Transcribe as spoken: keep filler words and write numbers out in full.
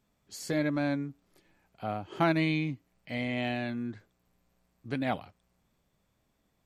cinnamon, uh, honey, and vanilla.